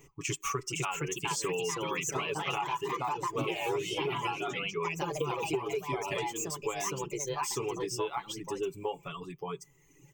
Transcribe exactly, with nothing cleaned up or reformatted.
which was pretty bad. If you saw the replay of that, that was well enjoyed. There were a few occasions where someone actually deserves more penalty points.